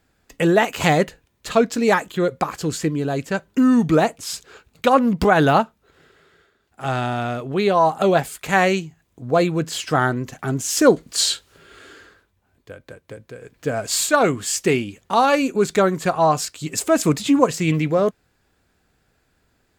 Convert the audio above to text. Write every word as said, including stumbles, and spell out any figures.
Elekhead, totally accurate battle simulator. Ooblets, Gunbrella. Uh, we are O F K, Wayward Strand, and Silt. Da, da, da, da, da. So, Steve, I was going to ask you... First of all, did you watch the Indie World?